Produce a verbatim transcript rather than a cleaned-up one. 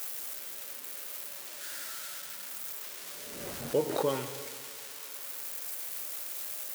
Popcorn.